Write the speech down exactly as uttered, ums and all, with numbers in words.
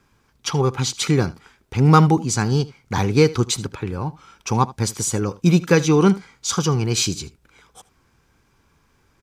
천구백팔십칠 년 백만 부 이상이 날개에 돋친 듯 팔려 종합 베스트셀러 일 위까지 오른 서정인의 시집